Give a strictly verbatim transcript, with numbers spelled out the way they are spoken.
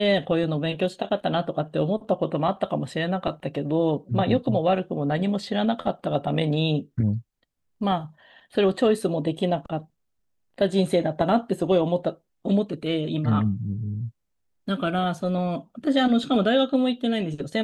て、こういうのを勉強したかったなとかって思ったこともあったかもしれなかったけど、まあ、良くも悪くも何も知らなかったがために、うん、まあ、それをチョイスもできなかった人生だったなってすごい思った、思ってて、今。うん、だから、その、私、あの、しかも大学も行ってないんですよ。専